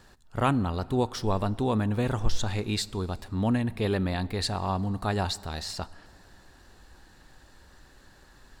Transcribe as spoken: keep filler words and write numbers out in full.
Rannalla tuoksuavan tuomen verhossa he istuivat monen kelmeän kesäaamun kajastaessa.